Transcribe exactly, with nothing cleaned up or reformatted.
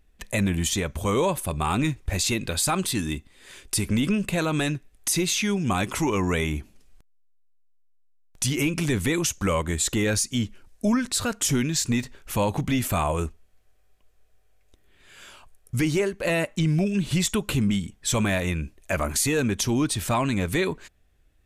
analysere prøver fra mange patienter samtidig. Teknikken kalder man Tissue Microarray. De enkelte vævsblokke skæres i ultratynde snit for at kunne blive farvet. Ved hjælp af immunhistokemi, som er en avanceret metode til farvning af væv,